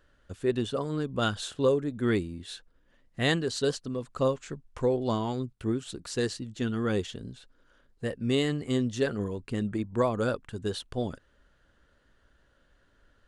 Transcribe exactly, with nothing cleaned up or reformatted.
If it is only by slow degrees and a system of culture prolonged through successive generations that men in general can be brought up to this point.